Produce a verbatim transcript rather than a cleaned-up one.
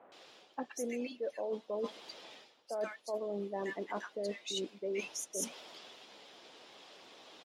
After leaving, the old ghost starts following them, and after a few, they escape.